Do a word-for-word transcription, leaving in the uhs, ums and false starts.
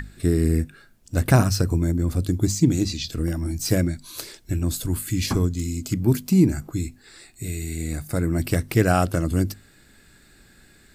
che da casa, come abbiamo fatto in questi mesi, ci troviamo insieme nel nostro ufficio di Tiburtina qui e a fare una chiacchierata, naturalmente